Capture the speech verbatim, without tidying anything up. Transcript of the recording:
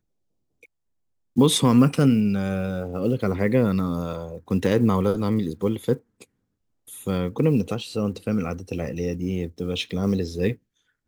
بص هو عامة، آه، هقول لك على حاجة. أنا كنت قاعد مع ولاد عمي الأسبوع اللي فات، فكنا بنتعشى سوا. أنت فاهم العادات العائلية دي بتبقى شكلها عامل إزاي؟